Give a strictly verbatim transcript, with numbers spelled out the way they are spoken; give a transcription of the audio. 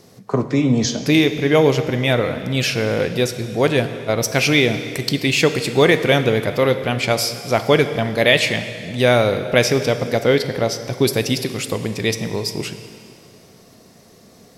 крутые ниши. Ты привел уже пример ниши детских боди. Расскажи какие-то еще категории трендовые, которые прямо сейчас заходят, прям горячие. Я просил тебя подготовить как раз такую статистику, чтобы интереснее было слушать.